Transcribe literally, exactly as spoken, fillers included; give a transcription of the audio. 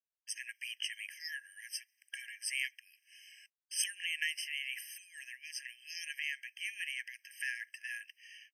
is going to beat Jimmy Carter. That's a good example. Certainly in nineteen eighty-four, there wasn't a lot of ambiguity about the fact that